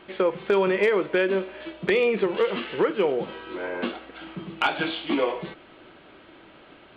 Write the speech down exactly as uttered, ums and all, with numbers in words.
So Phil in the Air was better than Beans' original one. Man, I just, you know,